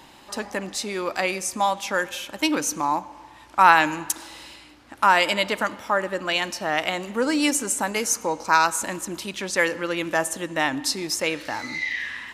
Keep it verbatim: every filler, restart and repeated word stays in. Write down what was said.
Took them to a small church, I think it was small, um, uh, in a different part of Atlanta, and really used the Sunday school class and some teachers there that really invested in them to save them.